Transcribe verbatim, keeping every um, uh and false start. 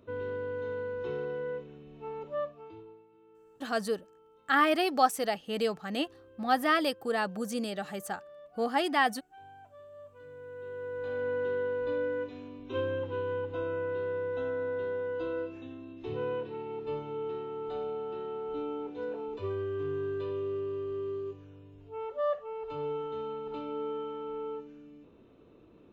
हजुर, आएरै बसेर हेऱ्यो भने मजाले कुरा बुझिने रहेछ, हो है दाजु?